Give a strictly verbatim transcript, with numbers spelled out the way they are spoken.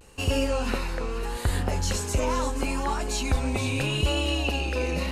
Just tell me what you need.